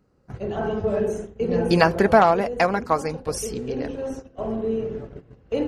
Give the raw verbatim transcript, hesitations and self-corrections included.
In altre parole, è una cosa impossibile.